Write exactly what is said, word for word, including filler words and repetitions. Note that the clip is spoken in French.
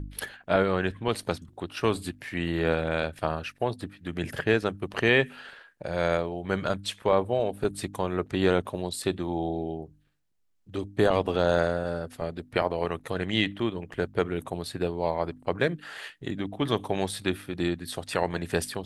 Ah, ouais, honnêtement, il se passe beaucoup de choses depuis, euh, enfin, je pense depuis deux mille treize à peu près, euh, ou même un petit peu avant. En fait, c'est quand le pays a commencé de de perdre, euh, enfin, de perdre l'économie et tout. Donc, le peuple a commencé d'avoir des problèmes. Et du coup, ils ont commencé de, de, de sortir en manifestation